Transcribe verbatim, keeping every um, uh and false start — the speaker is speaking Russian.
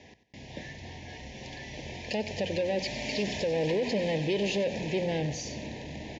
Как торговать криптовалютой на бирже Binance?